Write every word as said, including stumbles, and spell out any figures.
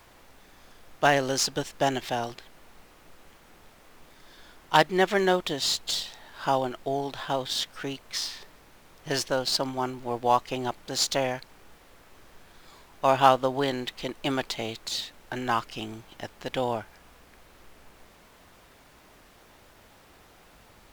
by Elizabeth Benefeld. I'd never noticed how an old house creaks as though someone were walking up the stair, or how the wind can imitate a knocking at the door.